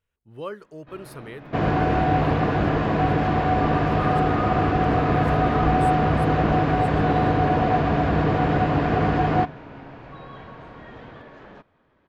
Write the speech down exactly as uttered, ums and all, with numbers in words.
world open سمیت